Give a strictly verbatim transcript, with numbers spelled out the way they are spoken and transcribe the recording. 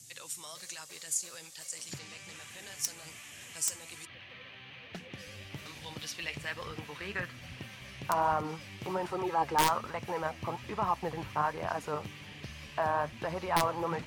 Auf morgen glaube ich, dass sie eben tatsächlich den Weg nicht mehr können, sondern dass er eine gewisse, wo man das vielleicht selber irgendwo regelt. Ähm, ich meine, für mich war klar, wegnehmen kommt überhaupt nicht in Frage. Also äh, da hätte ich auch nur mit